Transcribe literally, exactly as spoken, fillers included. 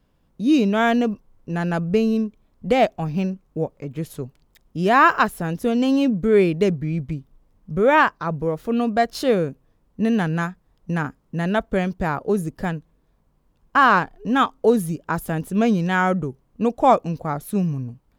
yii no ne nanabanyin dɛ ɔhen wɔ edwo so. Yaa Asante n'enyi bere dɛ biribi. Bere a aborɔfo no bɛkyer ne nana na nana prɛmpɛ a odzi kan a na odzi Asantema nyinaa do no kɔɔ nkoasom mu no.